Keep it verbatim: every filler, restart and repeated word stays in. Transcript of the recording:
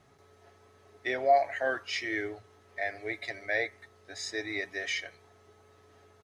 It won't hurt you, and we can make the city edition.